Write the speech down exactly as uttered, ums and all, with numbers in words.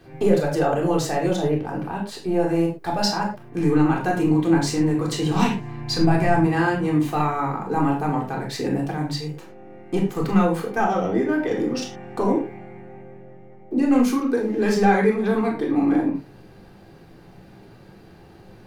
I els vaig veure molt serios, allà plantats. I jo dic, què ha passat? Diu, la Marta ha tingut un accident de cotxe. I jo, ai, se'm va quedar mirant i em fa la Marta ha mort a l'accident de trànsit. I et fot una bufetada a la vida que dius, com? Jo no em surten les llàgrimes en aquell moment.